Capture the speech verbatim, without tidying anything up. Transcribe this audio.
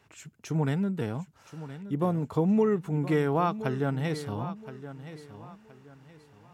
주, 주문했는데요. 주, 주문했는데요. 이번 건물 붕괴와 이번 건물 관련해서, 관련해서